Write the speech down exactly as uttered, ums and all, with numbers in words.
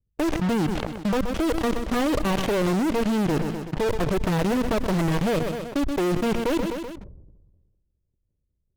इस बीच बच्चे अस्थायी आश्रयों में रहेंगे, तो अधिकारियों का कहना है कि तेजी से